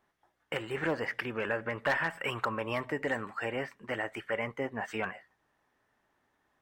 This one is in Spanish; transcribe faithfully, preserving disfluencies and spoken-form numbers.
El libro describe las ventajas e inconvenientes de las mujeres de las diferentes naciones.